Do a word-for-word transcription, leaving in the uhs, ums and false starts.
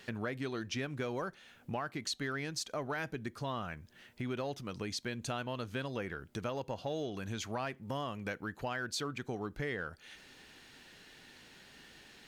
and regular gym goer, Mark experienced a rapid decline. He would ultimately spend time on a ventilator, develop a hole in his right lung that required surgical repair.